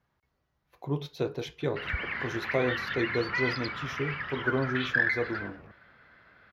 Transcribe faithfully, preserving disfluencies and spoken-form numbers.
"Wkrótce też Piotr, korzystając z tej bezbrzeżnej ciszy, pogrążył się w zadumie."